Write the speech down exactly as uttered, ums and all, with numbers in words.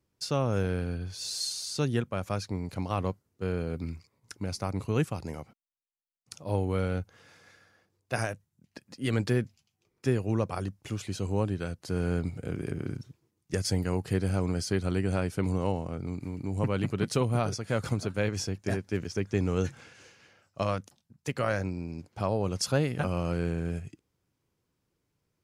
så, øh, så hjælper jeg faktisk en kammerat op øh, med at starte en krydderiforretning op. Og øh, der, jamen det, det ruller bare lige pludselig så hurtigt, at øh, øh, jeg tænker, okay, det her universitet har ligget her i fem hundrede år, og nu, nu, nu hopper jeg lige på det tog her, og så kan jeg komme tilbage, hvis ikke det, det, hvis ikke det er noget. Og det gør jeg en par år eller tre, ja. og øh,